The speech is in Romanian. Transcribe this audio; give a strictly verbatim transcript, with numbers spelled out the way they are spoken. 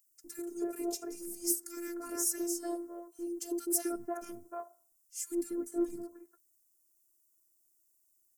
Într-un principiu vis care agresează un cetățean și uită în public.